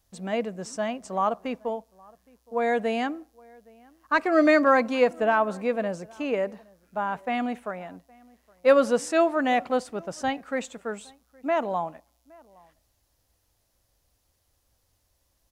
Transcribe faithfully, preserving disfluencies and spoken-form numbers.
made of the saints. A lot of people wear them. I can remember a gift that I was given as a kid by a family friend. It was a silver necklace with a Saint Christopher's medal on it.